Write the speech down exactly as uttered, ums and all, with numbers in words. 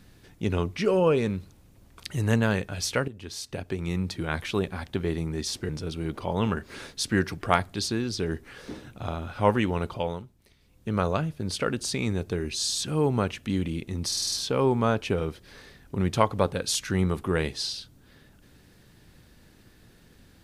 you know, joy. And and then I, I started just stepping into actually activating these spirits, as we would call them, or spiritual practices, or uh, however you want to call them, in my life, and started seeing that there's so much beauty in so much of, when we talk about that stream of grace,